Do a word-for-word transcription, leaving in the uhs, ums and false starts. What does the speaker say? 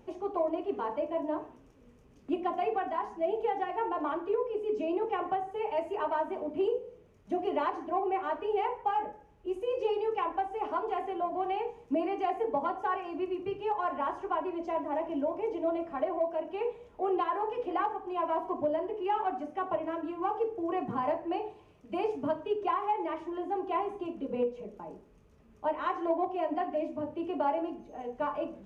इसको तोड़ने की बातें करना ये कतई बर्दाश्त नहीं किया जाएगा। मैं मानती हूँ कि इसी जेएनयू कैंपस से ऐसी आवाजें उठी जो कि राजद्रोह में आती हैं, पर इसी जेएनयू कैंपस से हम जैसे लोगों ने, मेरे जैसे बहुत सारे एबीवीपी के और राष्ट्रवादी विचारधारा के लोग हैं जिन्होंने खड़े होकर के उन नारों के खिलाफ अपनी आवाज को बुलंद किया, और जिसका परिणाम ये हुआ कि पूरे भारत में देशभक्ति क्या है, नेशनलिज्म क्या है, इसकी एक डिबेट छिड़ पाई। और आज लोगों के अंदर देशभक्ति के बारे में का एक